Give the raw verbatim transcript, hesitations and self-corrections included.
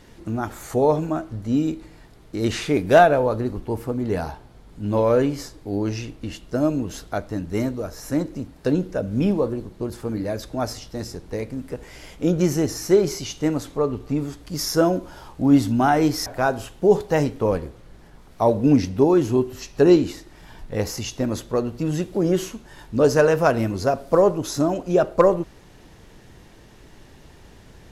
na forma de chegar ao agricultor familiar. Nós, hoje, estamos atendendo a cento e trinta mil agricultores familiares com assistência técnica em dezesseis sistemas produtivos que são os mais marcados por território. Alguns dois, outros três é, sistemas produtivos, e com isso nós elevaremos a produção e a produção.